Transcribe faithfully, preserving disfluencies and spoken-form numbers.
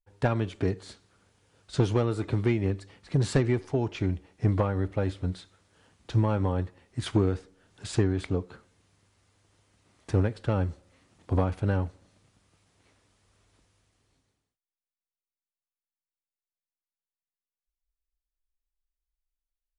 damaged bits. So as well as the convenience, it's going to save you a fortune in buying replacements. To my mind, it's worth a serious look. Till next time, bye bye for now.